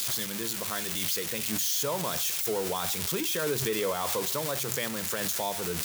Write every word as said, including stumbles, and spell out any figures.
And this is Behind the Deep State. Thank you so much for watching. Please share this video out, folks. Don't let your family and friends fall for the